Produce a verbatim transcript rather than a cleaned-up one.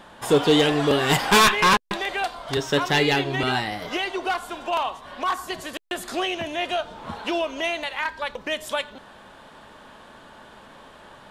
Such a young boy. You're such a young boy. Yeah, you got some balls. My shit is just cleaner, nigga. You a man that act like a bitch like